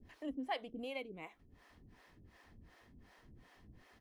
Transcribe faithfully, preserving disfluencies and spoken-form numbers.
หรือฉันใส่บิกินี่เลยดีไหม